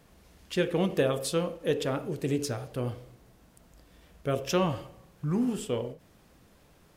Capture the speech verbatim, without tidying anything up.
circa un terzo è già utilizzato. Perciò l'uso